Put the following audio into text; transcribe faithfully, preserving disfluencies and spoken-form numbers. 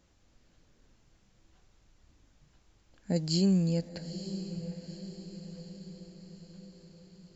один нет